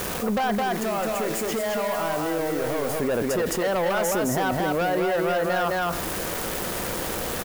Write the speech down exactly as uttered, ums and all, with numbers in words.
Welcome back to the Guitar Tricks channel. I'm Neil, your host. We got a tip channel lesson happening right here, right now.